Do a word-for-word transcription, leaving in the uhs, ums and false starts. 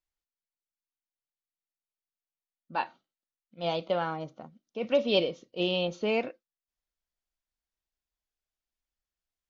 Va, mira, ahí te va esta. ¿Qué prefieres? Eh, ¿ser